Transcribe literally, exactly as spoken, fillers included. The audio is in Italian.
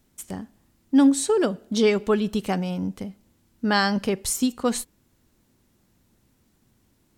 non solo geopoliticamente, ma anche psicos